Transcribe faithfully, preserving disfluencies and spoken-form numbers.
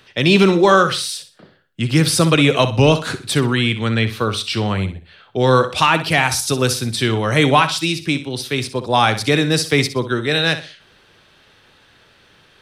And even worse, you give somebody a book to read when they first join, or podcasts to listen to, or, hey, watch these people's Facebook Lives, get in this Facebook group, get in that.